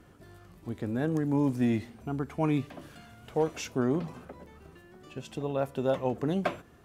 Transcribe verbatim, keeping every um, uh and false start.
We can then remove the number twenty torque screw just to the left of that opening.